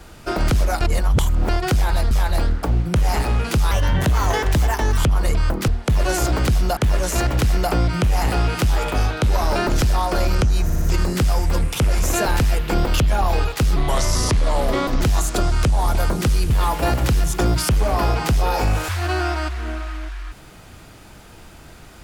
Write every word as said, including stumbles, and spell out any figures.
Put up in a kinda kinda mad like wow. Put up on it. Put us in the put us in the mad like wow. Y'all ain't even know the place I had to go. My soul lost a part of me. Now I lose control. Like